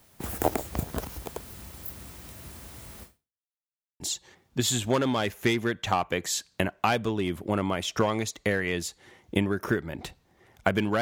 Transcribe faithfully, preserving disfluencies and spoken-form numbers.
This is one of my favorite topics, and I believe one of my strongest areas in recruitment. I've been